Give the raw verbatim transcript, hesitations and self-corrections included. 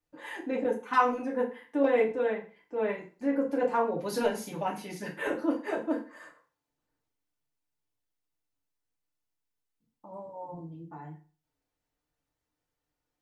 那个汤，这个对对对，这个这个汤我不是很喜欢，其实。哦，明白。